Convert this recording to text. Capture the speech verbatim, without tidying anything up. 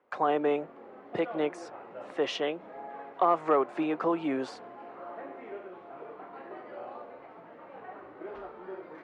climbing, picnics, fishing, off-road vehicle use.